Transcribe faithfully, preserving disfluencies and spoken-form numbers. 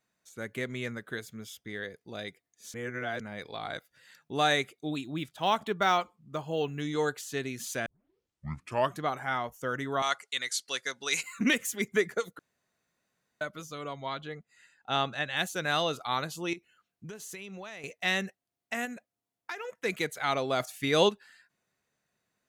that get me in the Christmas spirit, like Saturday Night Live. Like we we've talked about the whole New York City set. We've talked about how thirty Rock inexplicably makes me think of the episode I'm watching. Um, and S N L is honestly the same way. And and I don't think it's out of left field.